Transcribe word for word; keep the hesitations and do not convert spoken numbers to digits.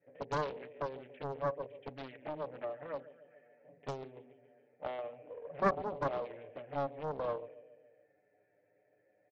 today, so to help us to be centered in our heads, to uh, have your values and have your love.